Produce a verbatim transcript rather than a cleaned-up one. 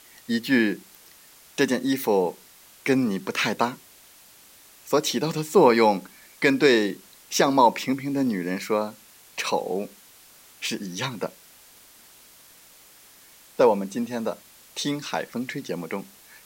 一句这件衣服跟你不太搭所起到的作用，跟对相貌平平的女人说丑是一样的。在我们今天的听海风吹节目中，